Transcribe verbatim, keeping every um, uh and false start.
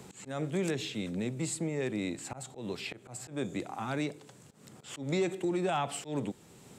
ნამდვილეში ნებისმიერი სასკოლო შეფასებები არის სუბიექტური და აბსურდული.